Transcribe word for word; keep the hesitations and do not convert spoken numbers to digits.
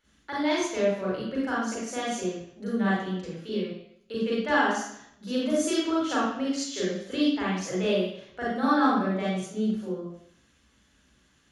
Unless, therefore, it becomes excessive, do not interfere. If it does, give the simple chalk mixture three times a day, but no longer than is needful.